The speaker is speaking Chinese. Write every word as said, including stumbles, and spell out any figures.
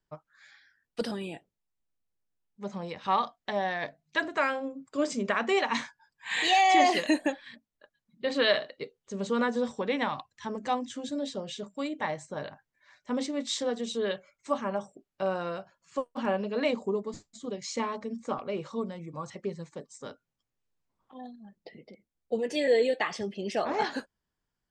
不同意。不同意。好，呃，当当当，恭喜你答对了。确耶！实，就是怎么说呢？就是火烈鸟，它们刚出生的时候是灰白色的，它们是因为吃了就是富含了胡呃富含了那个类胡萝卜素的虾跟藻类以后呢，羽毛才变成粉色的。啊，对对，我们这轮又打成平手了。哎呀，